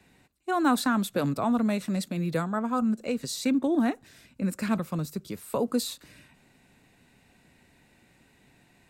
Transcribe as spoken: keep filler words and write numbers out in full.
Heel nauw samenspel met andere mechanismen in die darm, maar we houden het even simpel, hè? In het kader van een stukje focus.